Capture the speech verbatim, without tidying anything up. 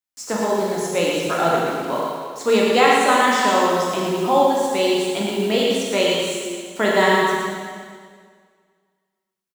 to hold in the space for other people. So we have guests on our shows, and we hold the space, and we make space for them to